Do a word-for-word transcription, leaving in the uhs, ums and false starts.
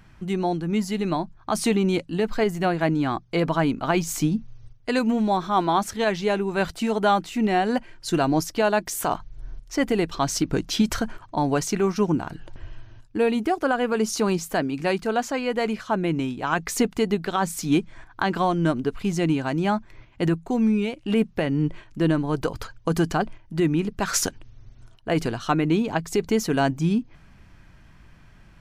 du monde musulman, a souligné le président iranien Ebrahim Raisi, et le mouvement Hamas réagit à l'ouverture d'un tunnel sous la mosquée Al-Aqsa. C'étaient les principaux titres, en voici le journal. Le leader de la révolution islamique, l'ayatollah Sayyid Ali Khamenei, a accepté de gracier un grand nombre de prisonniers iraniens et de commuer les peines de nombre d'autres, au total deux mille personnes. L'ayatollah Khamenei a accepté ce lundi